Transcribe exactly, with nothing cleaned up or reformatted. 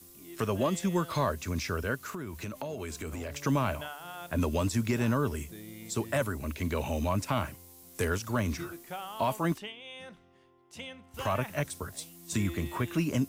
For the ones who work hard to ensure their crew can always go the extra mile, and the ones who get in early so everyone can go home on time, there's Grainger, offering product experts so you can quickly and